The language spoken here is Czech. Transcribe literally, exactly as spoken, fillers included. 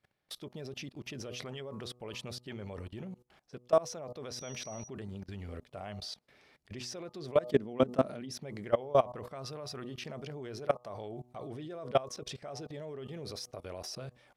Postupně začít učit začleňovat do společnosti mimo rodinu? Zeptá se na to ve svém článku deník The New York Times. Když se letos v létě dvouletá Alice McGrawová procházela s rodiči na břehu jezera Tahou a uviděla v dálce přicházet jinou rodinu, zastavila se,